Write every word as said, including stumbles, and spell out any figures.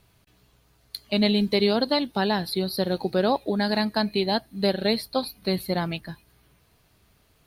En el interior del palacio se recuperó una gran cantidad de restos de cerámica.